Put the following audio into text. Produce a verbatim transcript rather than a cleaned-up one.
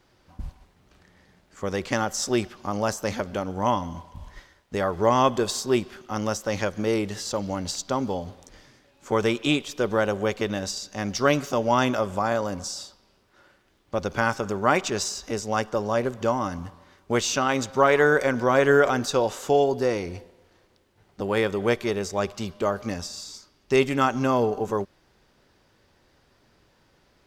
For they cannot sleep unless they have done wrong. They are robbed of sleep unless they have made someone stumble. For they eat the bread of wickedness and drink the wine of violence. But the path of the righteous is like the light of dawn, which shines brighter and brighter until full day. The way of the wicked is like deep darkness. They do not know over